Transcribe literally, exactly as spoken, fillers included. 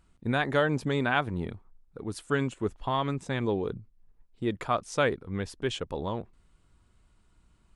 In that garden's main avenue, that was fringed with palm and sandalwood, he had caught sight of Miss Bishop alone.